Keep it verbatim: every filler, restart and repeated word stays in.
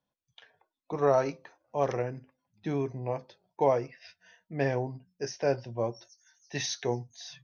Gwraig, oren, diwrnod, gwaith, mewn, eisteddfod, disgownt.